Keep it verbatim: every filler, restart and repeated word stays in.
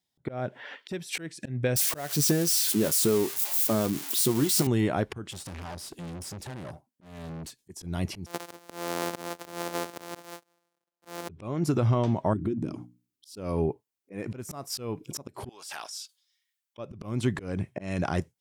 got tips, tricks, and best practices. Yeah. So, um, so recently I purchased a house in Centennial, and it's a nineteen. The bones of the home are good though. So, but it's not so. It's not the coolest house, but the bones are good, and I